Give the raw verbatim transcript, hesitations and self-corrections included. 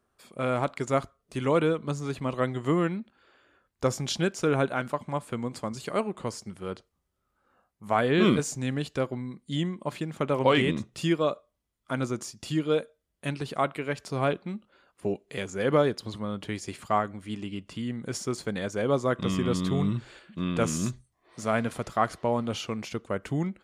äh, hat gesagt, die Leute müssen sich mal dran gewöhnen, dass ein Schnitzel halt einfach mal fünfundzwanzig Euro kosten wird. Weil hm. es nämlich darum, ihm auf jeden Fall darum Eugen. geht, Tiere, einerseits die Tiere endlich artgerecht zu halten, wo er selber, jetzt muss man natürlich sich fragen, wie legitim ist es, wenn er selber sagt, dass mm. sie das tun, mm. dass seine Vertragsbauern das schon ein Stück weit tun.